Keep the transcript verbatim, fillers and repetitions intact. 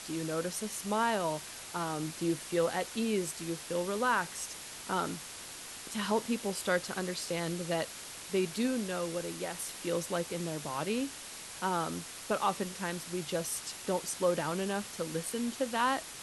Do you notice a smile? Um, do you feel at ease? Do you feel relaxed? Um, to help people start to understand that they do know what a yes feels like in their body. Um, but oftentimes we just don't slow down enough to listen to that